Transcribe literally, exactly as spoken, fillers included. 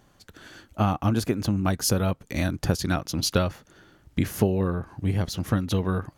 Uh, I'm just getting some mics set up and testing out some stuff before we have some friends over